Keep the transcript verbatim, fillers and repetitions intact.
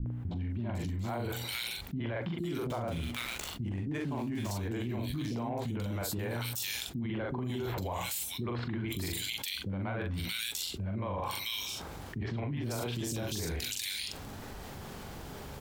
du bien et du mal, il a quitté le paradis. Il est descendu dans les régions plus denses de la matière, où il a connu le froid, l'obscurité, la maladie, la mort, et son visage déchiré.